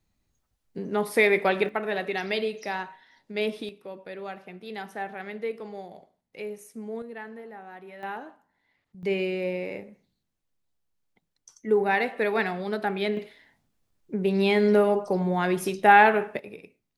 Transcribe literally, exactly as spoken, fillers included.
no sé, de cualquier parte de Latinoamérica, México, Perú, Argentina. O sea, realmente como es muy grande la variedad de lugares, pero bueno, uno también viniendo como a visitar.